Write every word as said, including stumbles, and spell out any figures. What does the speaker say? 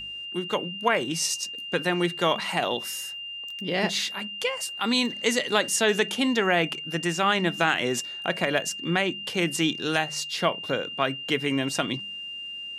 we've got waste, but then we've got health. Yeah. Which I guess, I mean, is it like, so the Kinder Egg, the design of that is, okay, let's make kids eat less chocolate by giving them something